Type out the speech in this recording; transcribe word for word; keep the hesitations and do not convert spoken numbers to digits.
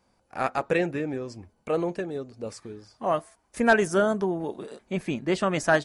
a aprender mesmo, pra não ter medo das coisas. Ó, finalizando, enfim, deixa uma mensagem